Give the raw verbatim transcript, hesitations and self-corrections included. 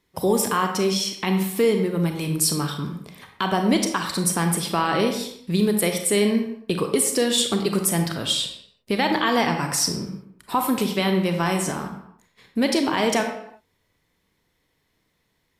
großartig, einen Film über mein Leben zu machen. Aber mit achtundzwanzig war ich, wie mit sechzehn, egoistisch und egozentrisch. Wir werden alle erwachsen. Hoffentlich werden wir weiser. Mit dem Alter